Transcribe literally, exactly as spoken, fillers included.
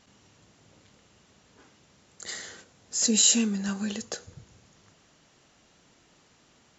с вещами на вылет